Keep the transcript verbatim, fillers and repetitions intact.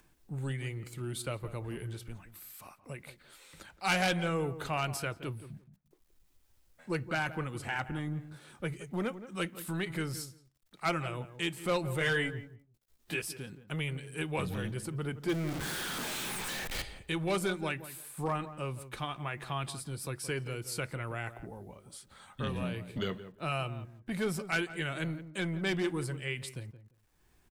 reading through stuff a couple years and just being like, fuck. Like, I had no concept of, like, back when it was happening. Like, when it, like, for me, because, I don't know, it felt very distant. I mean, it was very distant, but it didn't, it wasn't, like, front of con- my consciousness, like, say, the second Iraq War was. Or, like, yep. um, because, I, you know, and, and maybe it was an age thing.